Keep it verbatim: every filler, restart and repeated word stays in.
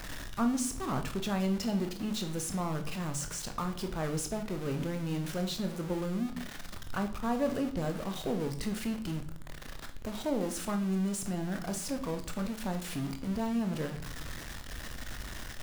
On the spot which I intended each of the smaller casks to occupy respectively during the inflation of the balloon, I privately dug a hole two feet deep, the holes forming in this manner a circle twenty-five feet in diameter.